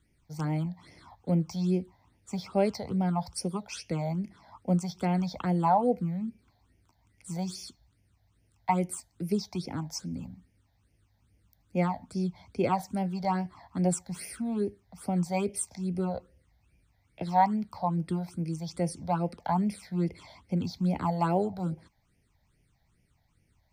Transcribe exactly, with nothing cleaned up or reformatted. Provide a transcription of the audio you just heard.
sein und die sich heute immer noch zurückstellen und sich gar nicht erlauben, sich als wichtig anzunehmen. Ja, die, die erstmal wieder an das Gefühl von Selbstliebe rankommen dürfen, wie sich das überhaupt anfühlt, wenn ich mir erlaube,